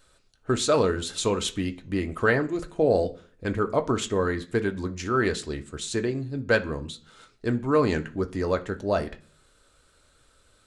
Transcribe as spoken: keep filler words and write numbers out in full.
her cellars, so to speak, being crammed with coal, and her upper stories fitted luxuriously for sitting and bedrooms, and brilliant with the electric light.